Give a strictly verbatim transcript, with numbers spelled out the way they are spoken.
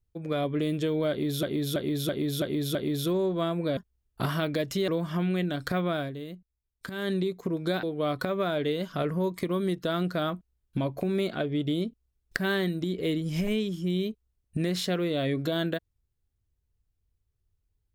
bwa burengeraizooba izooba ahagati hamwe na Kabale kandi kuruga rwa Kabale hariho kilomita nka makumi abiri kandi eri haihi n'esharo ya Uganda.